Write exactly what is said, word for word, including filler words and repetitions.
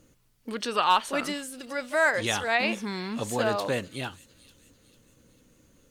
Which is awesome. Which is the reverse, yeah. right? Mm-hmm. Of what so, it's been, yeah.